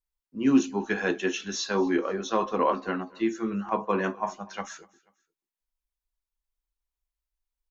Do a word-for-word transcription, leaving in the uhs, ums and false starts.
Newsbook iħeġġeġ lis-sewwieqa jużaw toroq alternattivi minħabba li hemm ħafna traffiku.